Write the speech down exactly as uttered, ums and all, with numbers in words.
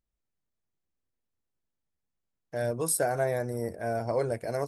آه بص انا يعني آه هقول لك انا